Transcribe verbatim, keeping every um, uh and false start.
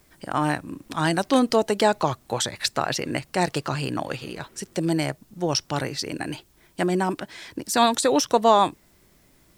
Ja aina tuntuu, että jää kakkoseksi tai sinne kärkikahinoihin ja sitten menee vuosi pari siinä. Niin, ja meinaan, niin se on, onko se usko vaan